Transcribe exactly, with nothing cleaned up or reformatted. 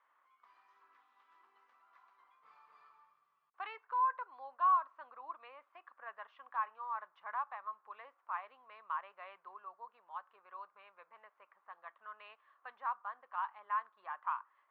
फरीदकोट, मोगा और संगरूर में सिख प्रदर्शनकारियों और झड़प एवं पुलिस फायरिंग में मारे गए दो लोगों की मौत के विरोध में विभिन्न सिख संगठनों ने पंजाब बंद का ऐलान किया था।